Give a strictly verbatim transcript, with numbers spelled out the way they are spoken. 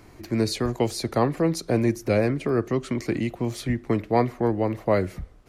Between a circle of circumference and its diameter approximately equals three point one four one five.